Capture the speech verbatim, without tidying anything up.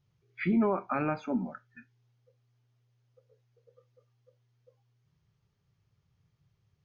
Fino alla sua morte.